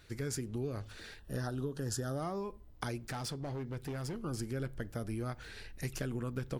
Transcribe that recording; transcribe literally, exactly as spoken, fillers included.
Así que sin duda es algo que se ha dado. Hay casos bajo investigación, así que la expectativa es que algunos de estos